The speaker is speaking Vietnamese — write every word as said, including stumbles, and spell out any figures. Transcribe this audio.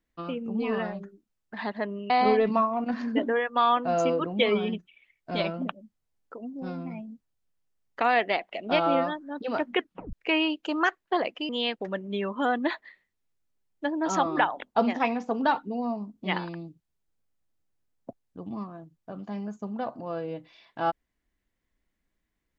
Ờ, Phim đúng như là rồi. hoạt hình ba, Doraemon. The Doraemon, Shin Ờ, đúng Butchi. rồi. Dạ, Ờ. cũng cũng Ờ. hay. Coi là rạp cảm giác như Ờ, nó nó nhưng nó mà kích cái cái mắt với lại cái nghe của mình nhiều hơn á, nó nó sống ờ, động. âm Dạ. thanh nó sống động đúng không? Ừ, Dạ. đúng rồi, âm thanh nó sống động rồi.